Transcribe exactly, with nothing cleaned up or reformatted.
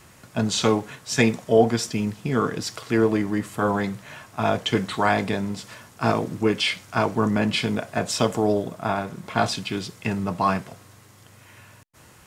And so Saint Augustine here is clearly referring uh, to dragons, uh, which uh, were mentioned at several uh, passages in the Bible.